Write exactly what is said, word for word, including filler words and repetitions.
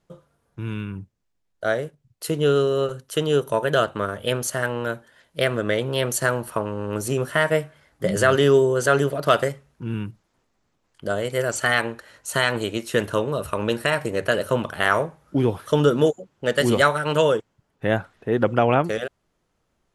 Ừ. Đấy, chứ như chứ như có cái đợt mà em sang em với mấy anh em sang phòng gym khác ấy để giao Ừ. lưu giao lưu võ thuật ấy. Ừ. Đấy, thế là sang sang thì cái truyền thống ở phòng bên khác thì người ta lại không mặc áo, Ui rồi. không đội mũ, người ta Ui chỉ rồi. đeo găng thôi. Thế à? Thế đấm đau lắm. Thế